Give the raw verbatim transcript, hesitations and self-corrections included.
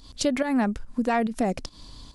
She drank up without effect.